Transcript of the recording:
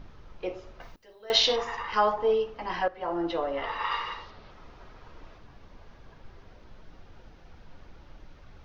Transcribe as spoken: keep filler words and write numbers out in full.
It's delicious, healthy, and I hope y'all enjoy it.